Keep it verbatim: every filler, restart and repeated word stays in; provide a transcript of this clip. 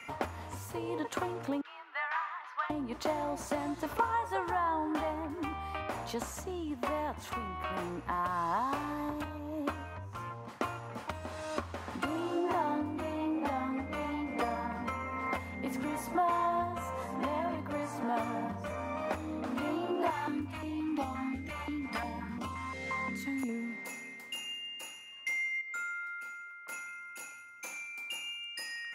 See the twinkling in their eyes when you tell Santa flies around them. Just see their twinkling eyes. Ding dong, ding dong, ding dong. It's Christmas, Merry Christmas. Ding dong, ding dong, ding dong to you.